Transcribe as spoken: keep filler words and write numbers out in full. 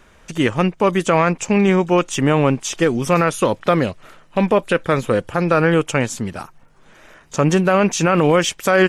특히 헌법이 정한 총리 후보 지명 원칙에 우선할 수 없다며 헌법재판소에 판단을 요청했습니다. 전진당은 지난 오월 십사일